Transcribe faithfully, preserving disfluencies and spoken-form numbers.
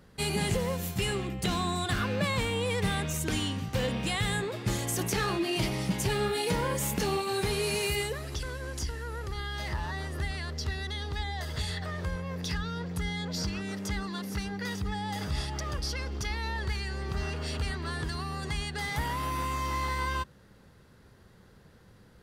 Because if you don't, I may not sleep again. So tell me, tell me your story. Look into my eyes, they are turning red. I've been counting sheep till my fingers bled. Don't you dare leave me in my lonely bed.